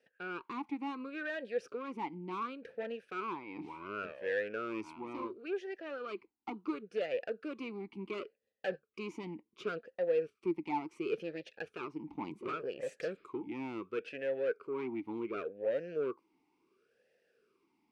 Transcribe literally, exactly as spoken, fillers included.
Uh, after that movie round, your score is at nine twenty-five. Wow. Very nice. Wow. So we usually call it like a good day. A good day where we can get a decent chunk away through the galaxy if you reach a thousand points wow. at least. Okay, cool. Yeah, but you know what, Corey? We've only got one more